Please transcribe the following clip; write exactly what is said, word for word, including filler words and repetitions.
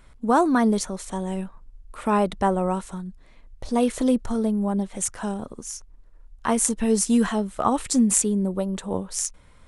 "Well, my little fellow," cried Bellerophon, playfully pulling one of his curls, "I suppose you have often seen the winged horse.